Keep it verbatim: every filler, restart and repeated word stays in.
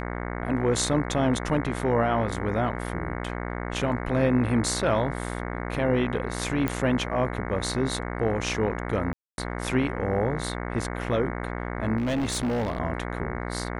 and were sometimes twenty-four hours without food. Champlain himself carried three French arquebuses or short guns, three oars, his cloak, and many smaller articles.